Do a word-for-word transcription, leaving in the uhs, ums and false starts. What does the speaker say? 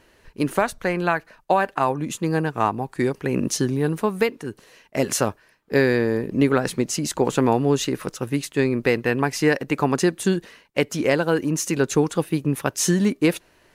end først planlagt, og at aflysningerne rammer køreplanen tidligere end forventet. Altså, øh, Nikolaj Schmidt-Thiesgaard, som er områdeschef for trafikstyring i Banedanmark, siger, at det kommer til at betyde, at de allerede indstiller togtrafikken fra tidlig efter